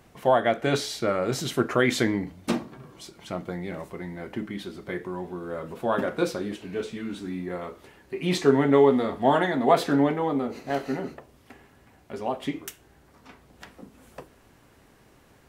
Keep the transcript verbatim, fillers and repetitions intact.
Before I got this, uh, this is for tracing something, you know, putting uh, two pieces of paper over. Uh, before I got this, I used to just use the, uh, the eastern window in the morning and the western window in the afternoon. It was a lot cheaper.